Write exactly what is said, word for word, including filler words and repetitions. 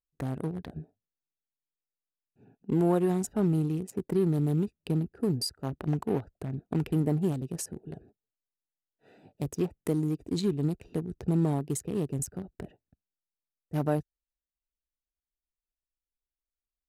där orden. Mori och hans familj sitter inne med mycken kunskap om gåtan omkring den heliga solen. Ett jättelikt gyllene klot med magiska egenskaper. Det har varit